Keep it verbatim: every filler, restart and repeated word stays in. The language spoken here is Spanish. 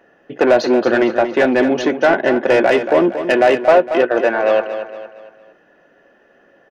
La sincronización de música entre el iPhone, el iPad y el ordenador.